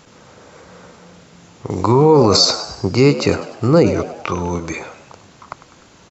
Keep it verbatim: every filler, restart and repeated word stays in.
голос дети на ютубе